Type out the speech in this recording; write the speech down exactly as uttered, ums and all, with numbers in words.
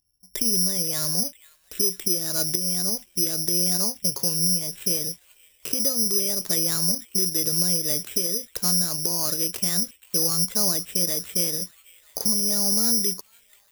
Pii më yamo tye pyero abiro i abiro i kom mia acel. Ki dong dwiro pa yamo tye bedo mail acel ton aboro keken i wang cawa acel acel kun yamo man